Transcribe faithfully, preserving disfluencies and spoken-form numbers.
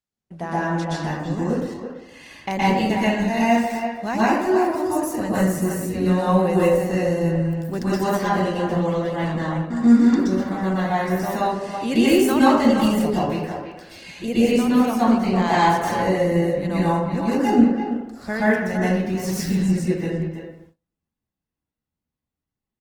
damage that good, and, and it can have quite a lot of consequences, you know, with, um, with, with what's happening in the world right now, mm-hmm. with coronavirus. So it is not an easy topic. It is not something that, uh, you know, you can hurt many pieces with it.